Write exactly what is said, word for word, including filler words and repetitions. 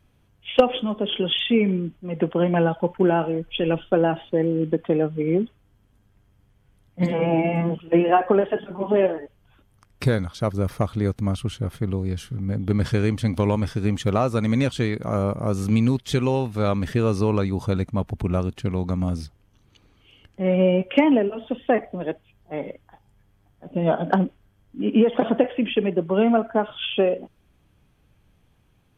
סוף שנות ה-שלושים מדברים על הפופולריות של הפלאפל בתל אביב, והיא רק הולכת וגוברת. כן, עכשיו זה הפך להיות משהו שאפילו יש במחירים שהם כבר לא מחירים של אז. אני מניח שהזמינות שלו והמחיר הזול היו חלק מהפופולריות שלו גם אז. כן, ללא ספק. זאת אומרת, יש ככה טקסטים שמדברים על כך